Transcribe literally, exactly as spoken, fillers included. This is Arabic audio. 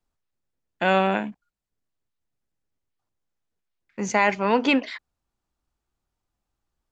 اه، مش عارفة، ممكن.